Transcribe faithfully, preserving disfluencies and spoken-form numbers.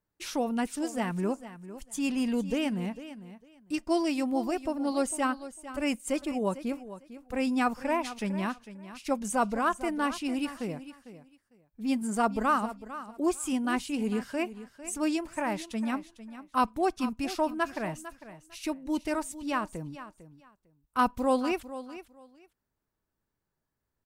йшов на цю землю в тілі людини, і коли йому виповнилося тридцять років, прийняв хрещення, щоб забрати наші гріхи. Він забрав усі наші гріхи своїм хрещенням, а потім пішов на хрест, щоб бути розп'ятим. А пролив